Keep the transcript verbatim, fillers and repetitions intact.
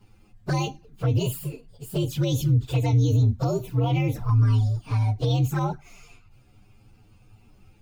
But for this situation, because I'm using both runners on my uh, bandsaw,